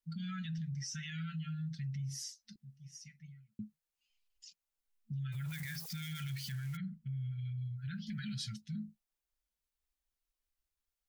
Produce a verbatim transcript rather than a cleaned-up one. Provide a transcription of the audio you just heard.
años, treinta y seis años, treinta y siete y algo. Y me acuerdo que esto, los gemelos, uh, eran gemelos, ¿cierto?